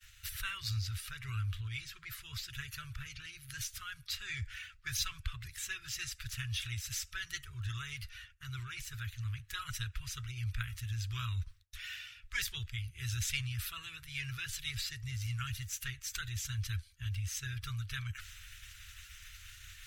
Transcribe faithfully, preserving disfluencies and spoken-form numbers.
Thousands of federal employees will be forced to take unpaid leave this time too, with some public services potentially suspended or delayed and the release of economic data possibly impacted as well. Bruce Wolpe is a senior fellow at the University of Sydney's United States Studies Centre, and he served on the Democratic